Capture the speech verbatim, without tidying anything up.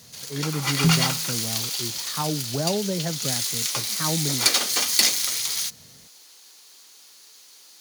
able to do their job so well is how well they have drafted and how many